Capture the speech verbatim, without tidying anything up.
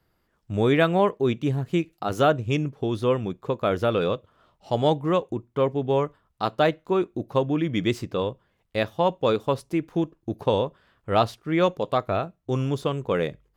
মৈৰাঙৰ ঐতিহাসিক আজাদ হিন্দ ফৌজৰ মুখ্য কাৰ্যালয়ত সমগ্ৰ উত্তৰ-পূবৰ আটাইতকৈ ওখ বুলি বিবেচিত এশ পঁইষষ্ঠি ফুট ওখ ৰাষ্ট্ৰীয় পতাকা উন্মোচন কৰে